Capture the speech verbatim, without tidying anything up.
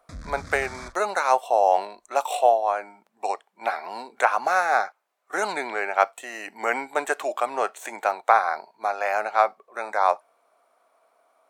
มันเป็นเรื่องราวของละครบทหนังดราม่าเรื่องหนึ่งเลยนะครับที่เหมือนมันจะถูกกำหนดสิ่งต่างๆมาแล้วนะครับเรื่องราว